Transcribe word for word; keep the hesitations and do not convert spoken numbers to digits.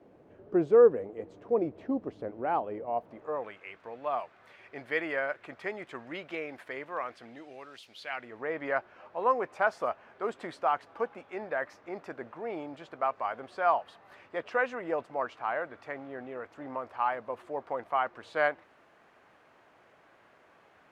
preserving its twenty-two percent rally off the early April low. NVIDIA continued to regain favor on some new orders from Saudi Arabia. Along with Tesla, those two stocks put the index into the green just about by themselves. Yet Treasury yields marched higher, the ten-year near a three-month high above four point five percent.